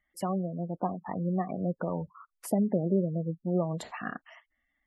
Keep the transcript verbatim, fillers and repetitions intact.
教你的那个办法，你买那个三得利的那个乌龙茶，